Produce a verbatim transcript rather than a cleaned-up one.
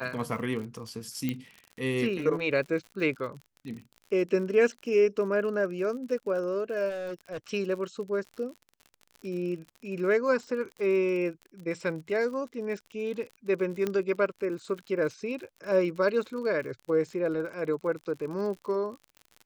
más arriba. Entonces, sí. Eh, Sí, pero mira, te explico. dime. Eh, tendrías que tomar un avión de Ecuador a, a Chile, por supuesto, y, y luego hacer eh, de Santiago tienes que ir, dependiendo de qué parte del sur quieras ir, hay varios lugares. Puedes ir al aeropuerto de Temuco,